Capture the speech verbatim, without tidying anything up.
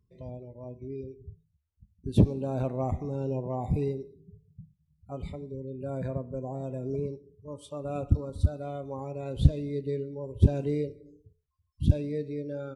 الشيطان الرجيم. بسم الله الرحمن الرحيم. الحمد لله رب العالمين، والصلاة والسلام على سيد المرسلين سيدنا